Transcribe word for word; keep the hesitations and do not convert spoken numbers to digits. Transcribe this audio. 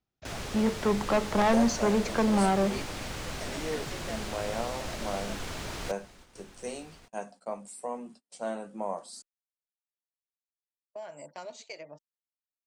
ютуб как правильно сварить кальмары. And my own mind that the thing had come from the planet Mars.